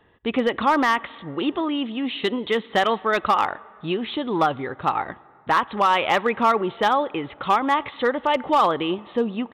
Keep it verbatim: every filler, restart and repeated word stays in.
Because at CarMax, we believe you shouldn't just settle for a car. You should love your car. That's why every car we sell is CarMax certified quality, so you